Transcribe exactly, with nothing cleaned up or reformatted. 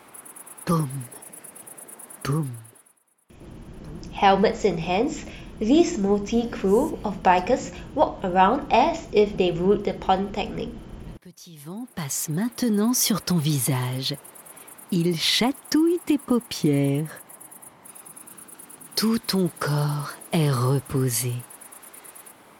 Boom, boom. Helmets in hands, this motley crew of bikers walk around as if they ruled the Polytechnic. Le petit vent passe maintenant sur ton visage. Il chatouille tes paupières. Tout ton corps est reposé.